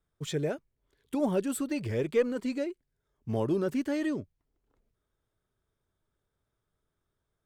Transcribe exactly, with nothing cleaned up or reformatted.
કૌશલ્યા, તું હજુ સુધી ઘેર કેમ નથી ગઈ? મોડું નથી થઈ રહ્યું?